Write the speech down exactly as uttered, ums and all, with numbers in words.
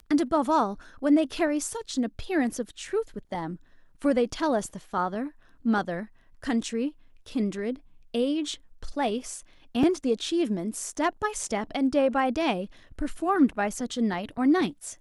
and above all, when they carry such an appearance of truth with them, for they tell us the father, mother, country, kindred, age, place, and the achievements step by step and day by day performed by such a knight or knights.